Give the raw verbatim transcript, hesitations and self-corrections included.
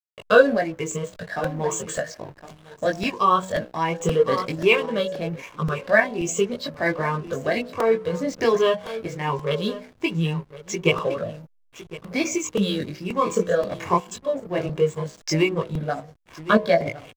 own wedding business become more successful? Well, you asked and I've delivered. A year in the making, and my brand new signature program, the Wedding Pro Business Builder, is now ready for you to get hold of. This is for you if you want to build a profitable wedding business doing what you love. I get it.